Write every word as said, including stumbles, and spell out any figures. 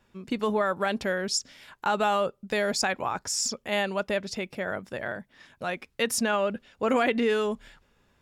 people who are renters about their sidewalks and what they have to take care of there. Like, it snowed. What do I do?